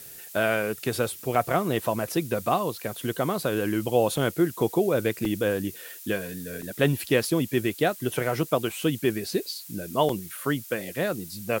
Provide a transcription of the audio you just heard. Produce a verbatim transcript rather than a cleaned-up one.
Euh, que ça, pour apprendre l'informatique de base, quand tu le commences à le brasser un peu, le coco avec les, les, le, le, la planification I P v quatre, là, tu rajoutes par-dessus ça I P v six, le monde, il freak ben raide, il dit